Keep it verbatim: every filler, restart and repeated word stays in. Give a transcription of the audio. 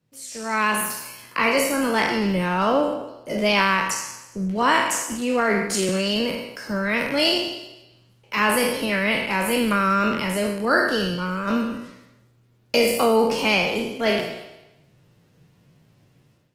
Stressed. I just want to let you know that what you are doing currently as a parent, as a mom, as a working mom is okay. Like,